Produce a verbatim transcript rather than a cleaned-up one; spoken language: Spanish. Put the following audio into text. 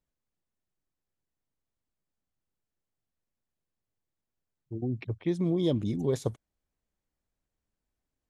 Uy, creo que es muy ambiguo esa.